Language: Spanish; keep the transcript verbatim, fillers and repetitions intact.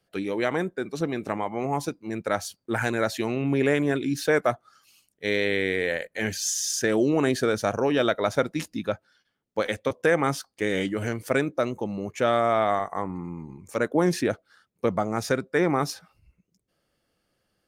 Y obviamente, entonces, mientras más vamos a hacer, mientras la generación millennial y Z eh, eh, se une y se desarrolla en la clase artística, pues estos temas que ellos enfrentan con mucha um, frecuencia, pues van a ser temas